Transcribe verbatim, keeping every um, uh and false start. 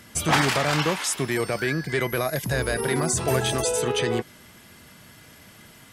Studio Barrandov, studio Dubbing vyrobila F T V Prima společnost s ručením